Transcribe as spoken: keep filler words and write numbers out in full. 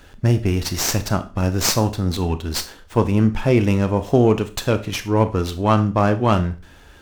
Maybe it is set up by the Sultan's orders for the impaling of a horde of Turkish robbers one by one.